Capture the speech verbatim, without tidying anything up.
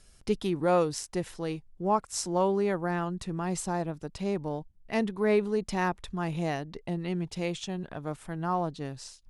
Dickie rose stiffly, walked slowly around to my side of the table, and gravely tapped my head in imitation of a phrenologist.